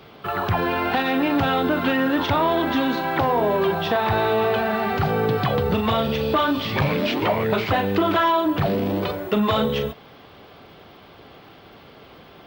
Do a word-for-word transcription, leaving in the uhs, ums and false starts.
Hanging round the village hall just for a chat. The Munch Bunch has settled down. The Munch